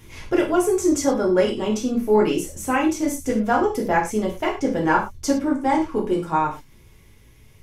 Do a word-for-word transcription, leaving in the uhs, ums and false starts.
But it wasn't until the late nineteen forties scientists developed a vaccine effective enough to prevent whooping cough.